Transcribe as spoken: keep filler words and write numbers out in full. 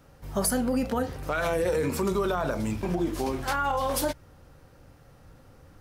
Awusal Buki Paul? Ay, ngifuna ukuyola mina uBuki Paul. Ah, awusal